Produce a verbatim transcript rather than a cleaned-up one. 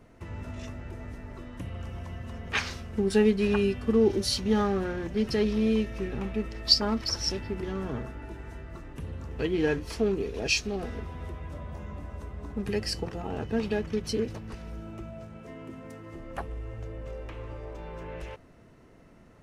Vous avez des colos aussi bien euh, détaillés qu'un peu plus simples, c'est ça qui est bien. Vous voyez là, le fond est vachement complexe comparé à la page d'à côté.